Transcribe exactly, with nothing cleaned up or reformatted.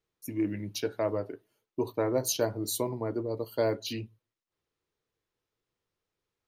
ببینید چه خبره. دختر از شهرستان اومده برا خرجی.